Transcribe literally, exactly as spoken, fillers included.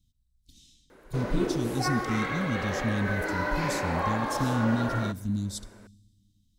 Carpaccio isn't the only dish named after a person, though its name might have the most